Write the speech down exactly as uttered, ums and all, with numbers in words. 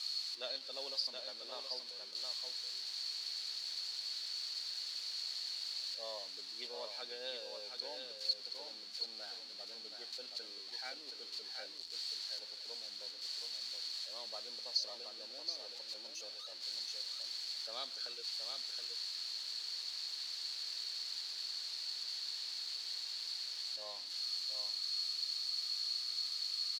لا انت الاول اصلا بتعمل لها خلط بتعمل لها خلط اه بتجيب اول حاجه ايه توم بتاخد من توم ناعم وبعدين بتجيب فلفل حامي وفلفل حلو وفلفل حلو وتفرمهم برضه تفرمهم برضه تمام وبعدين بتعصر عليهم ليمونه وتحط لهم شويه خل لهم شويه خل تمام تخلي تمام تخلي اه اه